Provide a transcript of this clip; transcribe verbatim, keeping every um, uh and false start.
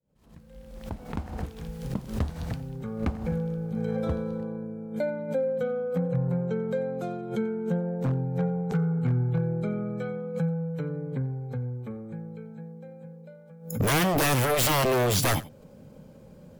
من در روز نوزده